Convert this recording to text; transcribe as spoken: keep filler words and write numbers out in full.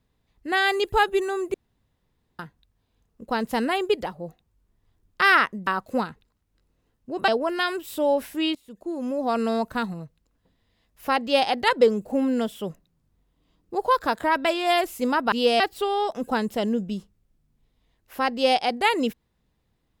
Na nipa binom di nkwantanan bi da hɔ a daako a woba wonam so free sukuu mu hɔ no ka ho. Fa deɛ ɛda benkum no so. Wokɔ kakra bɛyɛ sima ba deɛ ɛto nkwantanu bi. Fa deɛ ɛda ni